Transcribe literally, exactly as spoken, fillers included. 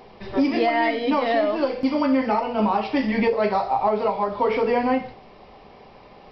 Even yeah, when you, you no, do. seriously, like even when you're not in a mosh pit, you get like I, I was at a hardcore show the other night.